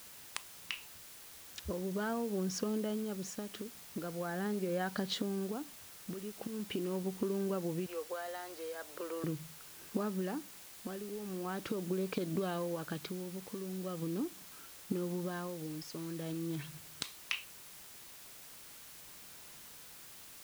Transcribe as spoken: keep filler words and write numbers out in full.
Obubaawo bunsondannya busatu nga bwa langi eya kacungwa buli kumpi n'obukulungwa bubiri obwa langi eya bbululu. Wabula waliwo omuwaatu ogulekeddwawo wakati w'obukulungwa buno n'obubaawo bunsondannya.